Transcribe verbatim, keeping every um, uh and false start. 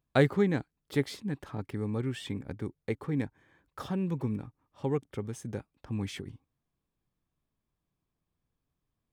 ꯑꯩꯈꯣꯏꯅ ꯆꯦꯛꯁꯤꯟꯅ ꯊꯥꯈꯤꯕ ꯃꯔꯨꯁꯤꯡ ꯑꯗꯨ ꯑꯩꯈꯣꯏꯅ ꯈꯟꯕꯒꯨꯝꯅ ꯍꯧꯔꯛꯇ꯭ꯔꯕꯁꯤꯗ ꯊꯃꯣꯏ ꯁꯣꯛꯏ ꯫